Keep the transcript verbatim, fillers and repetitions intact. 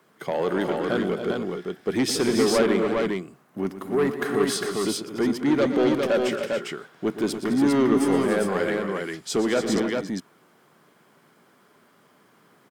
call it, or even pen whip it, whip it. But he's sitting there writing, writing with great curses, this beat up old catcher, catcher with this beautiful handwriting. So we got these, we got these